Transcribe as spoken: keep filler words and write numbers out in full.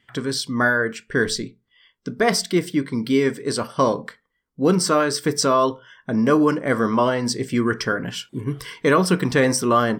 activist Marge Piercy. The best gift you can give is a hug. One size fits all, and no one ever minds if you return it. Mm-hmm. It also contains the line,